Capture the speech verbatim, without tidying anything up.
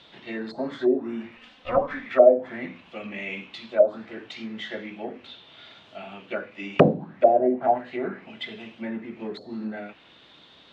is essentially the electric drivetrain from a two thousand thirteen Chevy Volt. Uh, I've got the battery pack here, which I think many people have seen uh,